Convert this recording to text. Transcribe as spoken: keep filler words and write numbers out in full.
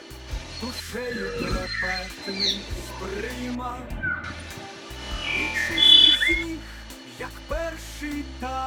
Душею телепетний сприйма, і чистий сніг, як перший та.